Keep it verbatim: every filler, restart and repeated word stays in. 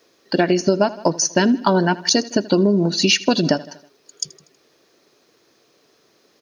Neutralizovat octem, ale napřed se tomu musíš poddat.